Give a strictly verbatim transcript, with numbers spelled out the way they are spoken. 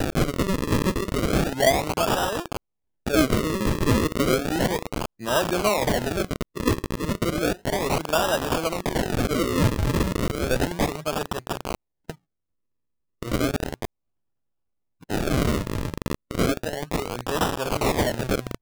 No, yo no. Nada, yo solamente...